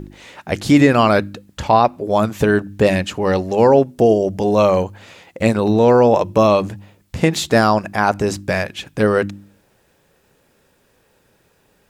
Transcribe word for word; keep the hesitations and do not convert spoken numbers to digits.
I keyed in on a top one-third bench where a laurel bowl below and a laurel above pinched down at this bench. There were